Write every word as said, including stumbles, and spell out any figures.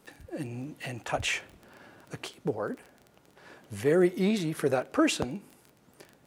and, and touch a keyboard, very easy for that person